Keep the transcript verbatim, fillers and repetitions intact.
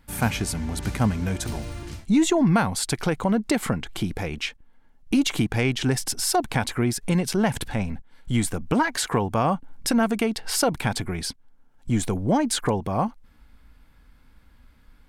Fascism was becoming notable. Use your mouse to click on a different key page. Each key page lists subcategories in its left pane. Use the black scroll bar to navigate subcategories. Use the white scroll bar